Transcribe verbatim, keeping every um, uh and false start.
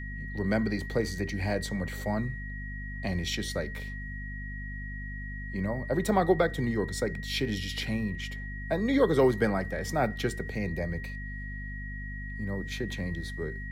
remember these places that you had so much fun, and it's just like, you know, every time I go back to New York, it's like shit has just changed. And New York has always been like that. It's not just the pandemic. You know, shit changes, but